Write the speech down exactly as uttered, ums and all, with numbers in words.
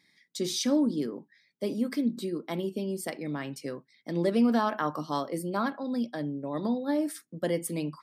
to show you that you can do anything you set your mind to. And living without alcohol is not only a normal life, but it's an